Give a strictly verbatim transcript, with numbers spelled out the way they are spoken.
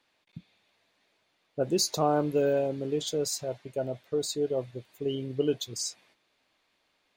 By this time the militias had begun a pursuit of the fleeing villagers.